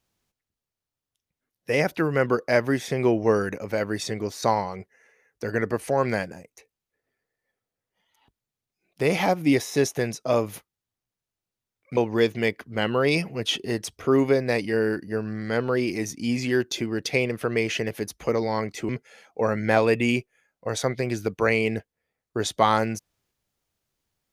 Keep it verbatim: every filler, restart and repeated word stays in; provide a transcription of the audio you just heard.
They have to remember every single word of every single song they're gonna perform that night. They have the assistance of mo rhythmic memory, which it's proven that your your memory is easier to retain information if it's put along to 'em or a melody or something as the brain responds